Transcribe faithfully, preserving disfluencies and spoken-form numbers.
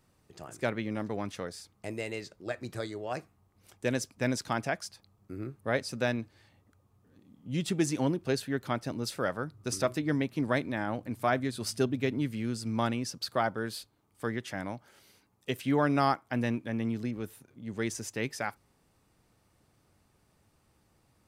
time. It's got to be your number one choice. And then is let me tell you why. Then it's then it's context, mm-hmm. right? So then YouTube is the only place where your content lives forever. The mm-hmm. stuff that you're making right now in five years will still be getting you views, money, subscribers for your channel. If you are not, and then and then you leave with you raise the stakes after.